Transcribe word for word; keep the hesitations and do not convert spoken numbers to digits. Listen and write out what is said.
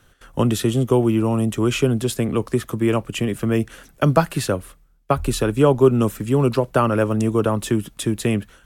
own decisions, go with your own intuition and just think, look, this could be an opportunity for me, and back yourself. Back yourself. If you're good enough, if you want to drop down a level and you go down two two teams,